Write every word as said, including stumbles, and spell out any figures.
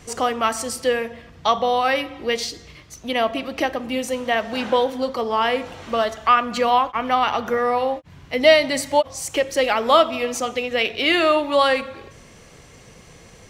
It's calling my sister a boy, which, you know, people kept confusing that we both look alike, but I'm Jock, I'm not a girl. And then this boy kept saying I love you and something. He's like, ew, like,